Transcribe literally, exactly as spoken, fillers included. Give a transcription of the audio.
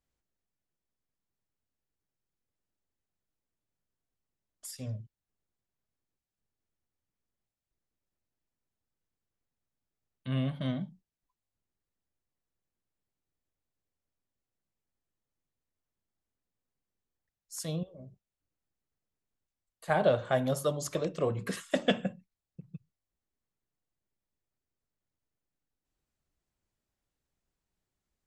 Sim. Uhum. Sim. Cara, rainhas da música eletrônica.